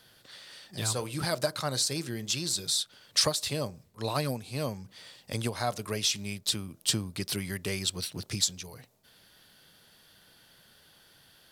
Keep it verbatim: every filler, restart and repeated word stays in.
And yeah. so you have that kind of Savior in Jesus. Trust him, rely on him, and you'll have the grace you need to to get through your days with, with peace and joy.